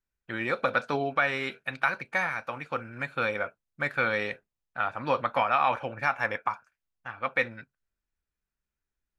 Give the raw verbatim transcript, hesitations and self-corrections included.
อยู่ดีก็เปิดประตูไปแอนตาร์กติกาตรงที่คนไม่เคยแบบไม่เคยอ่าสำรวจมาก่อนแล้วเอาธงชาติไทยไปปักอ่าก็เป็น